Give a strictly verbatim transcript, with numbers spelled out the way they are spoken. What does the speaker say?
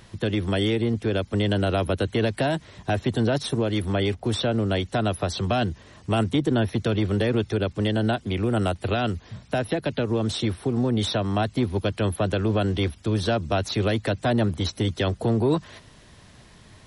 Ito arivo mahery ny toeram-ponenana rava tanteraka, fitonjato sy roa arivo mahery kosa no nahitana fahasimbana. Manodidina ny fito arivo indray ireo toeram-ponenana milona anaty rano. Tafiakatra roa amby sivifolo moa ny samy maty vokatry ny fandalovan'ny rivo-doza Batsiray ka tany amin'ny distrikt Ankongo.